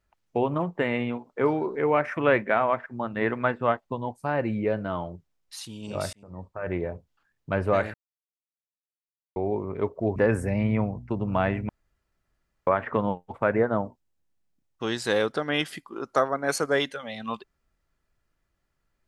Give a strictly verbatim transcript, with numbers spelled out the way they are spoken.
Ou não tenho. Eu, eu acho legal, acho maneiro, mas eu acho que eu não faria, não. Eu Sim, acho que eu sim. não faria. Mas eu acho É, que eu, eu curto desenho, tudo mais, mas eu acho que eu não faria, não. pois é, eu também fico, eu tava nessa daí também. Eu não,